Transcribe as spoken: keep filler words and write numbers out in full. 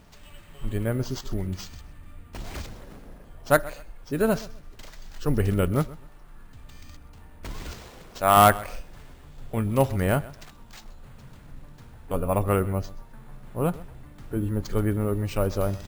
Und den Nemesis tun's. Zack. Seht ihr das? Schon behindert, ne? Zack. Und noch mehr. Lol, da war doch gerade irgendwas. Oder? Bilde ich mir jetzt gerade wieder nur irgendwie Scheiße ein.